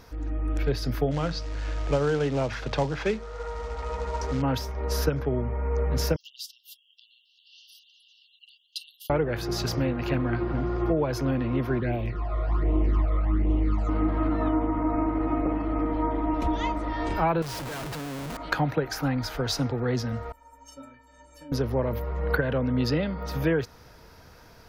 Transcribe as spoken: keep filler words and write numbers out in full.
first and foremost, but I really love photography. It's the most simple and simplest photographs. It's just me and the camera. I'm always learning every day. Art is about doing complex things for a simple reason. So in terms of what I've created on the museum, it's very